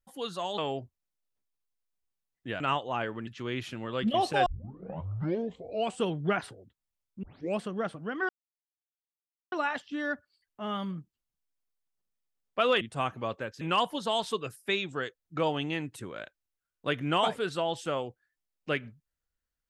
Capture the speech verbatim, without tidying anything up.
was also yeah, an outlier when situation where, like Wolf you said, Wolf also wrestled. Also wrestled. Remember last year? Um, By the way, you talk about that. So Nolf was also the favorite going into it. Like Nolf right. is also like